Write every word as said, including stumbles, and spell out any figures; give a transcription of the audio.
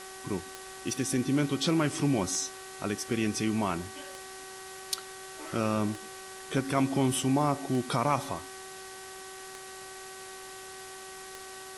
Este sentimentul cel mai frumos al experienței umane. Cred că am consumat cu carafa